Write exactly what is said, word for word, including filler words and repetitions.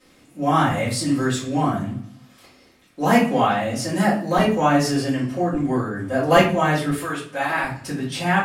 wives in verse one. Likewise, and that likewise is an important word. That likewise refers back to the chapter